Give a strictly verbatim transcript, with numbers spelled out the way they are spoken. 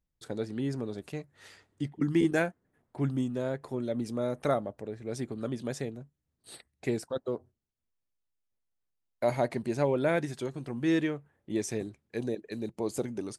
buscando a sí mismo, no sé qué. Y culmina, culmina con la misma trama, por decirlo así, con una misma escena, que es cuando, ajá, que empieza a volar y se choca contra un vidrio, y es él en el, en el póster de los